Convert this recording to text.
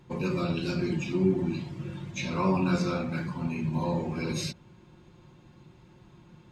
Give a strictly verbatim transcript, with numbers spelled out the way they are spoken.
بر لب جوی چرا نظر نکنی ماه